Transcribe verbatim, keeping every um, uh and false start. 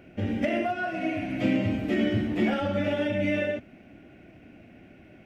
Hey buddy, how can I get